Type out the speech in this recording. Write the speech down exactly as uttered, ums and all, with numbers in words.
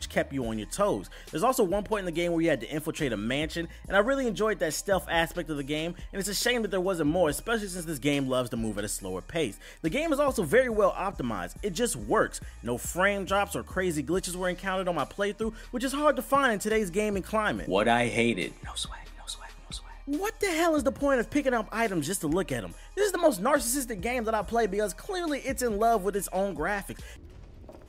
kept you on your toes. There's also one point in the game where you had to infiltrate a mansion, and I really enjoyed that stealth aspect of the game, and it's a shame that there wasn't more, especially since this game loves to move at a slower pace. The game is also very well optimized. It just works. No frame drops or crazy glitches were encountered on my playthrough, which is hard to find in today's gaming climate. What I hated. No swag. What the hell is the point of picking up items just to look at them? This is the most narcissistic game that I play because clearly it's in love with its own graphics.